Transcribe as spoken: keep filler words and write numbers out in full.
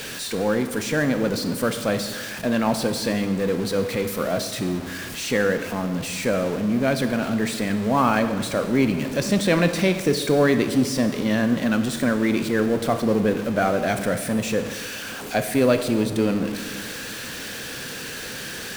story, for sharing it with us in the first place, and then also saying that it was okay for us to share it on the show. And you guys are going to understand why when I start reading it. Essentially, I'm going to take the story that he sent in, and I'm just going to read it here. We'll talk a little bit about it after I finish it. I feel like he was doing